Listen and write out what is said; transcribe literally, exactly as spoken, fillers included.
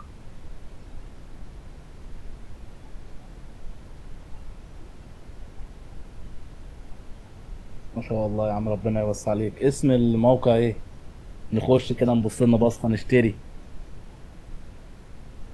ما شاء الله يا عم، ربنا يوسع عليك. اسم الموقع ايه؟ نخش كده نبص لنا بصه نشتري.